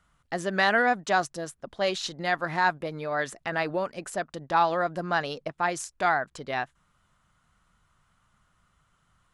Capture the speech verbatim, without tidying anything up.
As a matter of justice, the place should never have been yours, and I won't accept a dollar of the money if I starve to death.